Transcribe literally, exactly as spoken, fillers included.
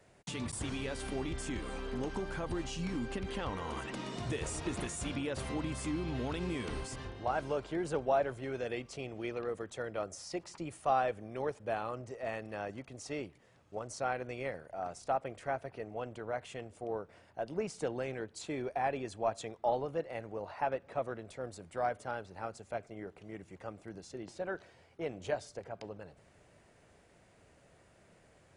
C B S forty-two, local coverage you can count on. This is the C B S forty-two Morning News. Live look, here's a wider view of that eighteen-wheeler overturned on sixty-five northbound, and uh, you can see one side in the air, uh, stopping traffic in one direction for at least a lane or two. Addie is watching all of it, and we'll have it covered in terms of drive times and how it's affecting your commute if you come through the city center in just a couple of minutes.